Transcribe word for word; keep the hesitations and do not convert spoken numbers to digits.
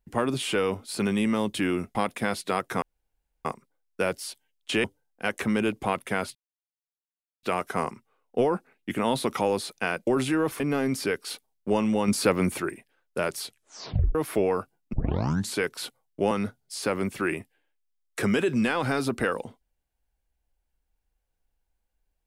part of the show, send an email to podcast dot com. That's j at committed podcast dot com. Or you can also call us at four zero four nine six one one seven three. That's zero four nine six one seven three. Committed now has apparel.